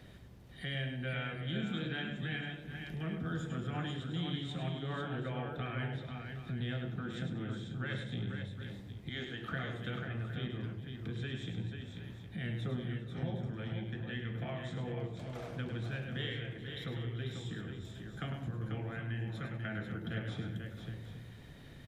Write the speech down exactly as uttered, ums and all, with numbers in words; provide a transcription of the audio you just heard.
And uh, usually that meant one person was on his knees on guard at all times, and the other person was resting, usually crouched up in a fetal position. And so you, hopefully you could dig a foxhole that was that big, so at least you're comfortable and in some kind of protection.